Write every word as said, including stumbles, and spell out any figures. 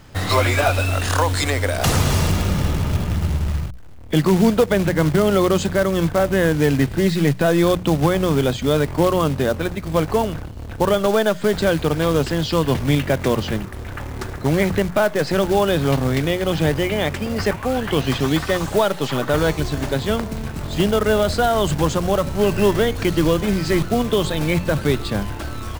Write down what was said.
Actualidad rojinegra. El conjunto pentacampeón logró sacar un empate del difícil estadio Otto Bueno de la ciudad de Coro ante Atlético Falcón por la novena fecha del torneo de ascenso dos mil catorce. Con este empate a cero goles, los rojinegros ya llegan a quince puntos y se ubican cuartos en la tabla de clasificación, siendo rebasados por Zamora Fútbol Club B, que llegó a dieciséis puntos en esta fecha.